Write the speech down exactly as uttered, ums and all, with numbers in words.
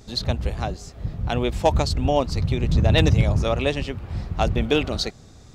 this country has, and we've focused more on security than anything else. Our relationship has been built on security.